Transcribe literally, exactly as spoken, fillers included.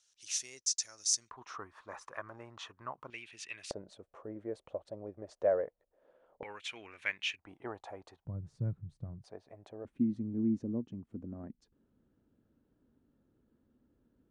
He feared to tell the simple truth lest Emmeline should not believe his innocence of previous plotting with Miss Derrick, or at all events should be irritated by the circumstances into refusing Louise a lodging for the night.